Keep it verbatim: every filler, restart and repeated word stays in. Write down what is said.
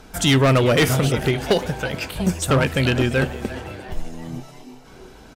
After you run away from the people, I think it's the right thing to do there.